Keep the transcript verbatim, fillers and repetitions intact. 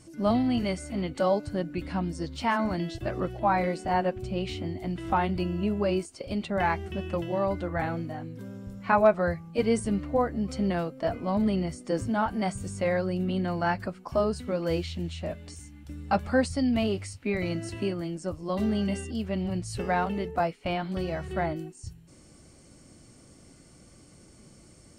Loneliness in adulthood becomes a challenge that requires adaptation and finding new ways to interact with the world around them. However, it is important to note that loneliness does not necessarily mean a lack of close relationships. A person may experience feelings of loneliness even when surrounded by family or friends.